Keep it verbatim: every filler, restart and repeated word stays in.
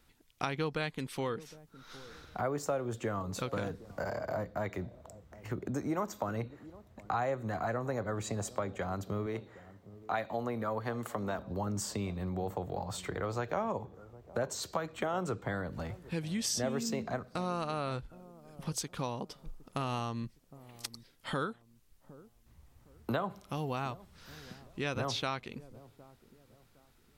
I go back and forth. I always thought it was Jones, okay. but I, I, I could. You know what's funny? I have. Ne- I don't think I've ever seen a Spike Jonze movie. I only know him from that one scene in Wolf of Wall Street. I was like, oh, that's Spike Jonze apparently. Have you seen? Never seen. I don't, uh, what's it called? Um, Her? No. Oh wow. Yeah, that's no. shocking.